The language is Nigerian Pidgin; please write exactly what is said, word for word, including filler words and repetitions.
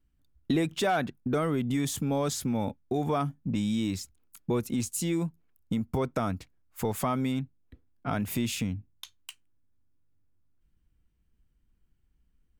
Lake Chad don reduce small small over di years, but e still important for farming and fishing.